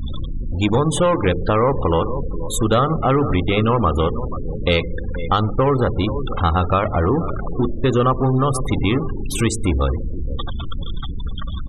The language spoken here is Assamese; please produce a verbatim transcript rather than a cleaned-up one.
গিবনছৰ গ্ৰেপ্তাৰৰ ফলত ছুডান আৰু ব্ৰিটেইনৰ মাজত এক আন্তৰ্জাতিক হাহাকাৰ আৰু উত্তেজনাপূৰ্ণ স্থিতিৰ সৃষ্টি হয়।